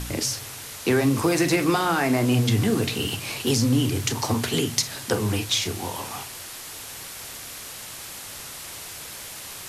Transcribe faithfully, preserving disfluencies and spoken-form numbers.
Your inquisitive mind and ingenuity is needed to complete the ritual.